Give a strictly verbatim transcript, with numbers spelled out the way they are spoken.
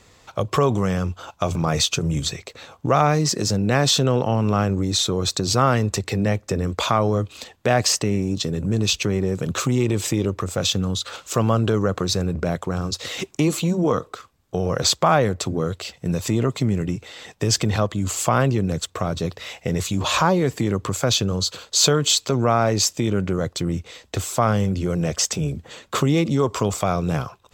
a program of Maestra Music. Rise is a national online resource designed to connect and empower backstage and administrative and creative theater professionals from underrepresented backgrounds. If you work or aspire to work in the theater community, this can help you find your next project. And if you hire theater professionals, search the Rise Theater Directory to find your next team. Create your profile now.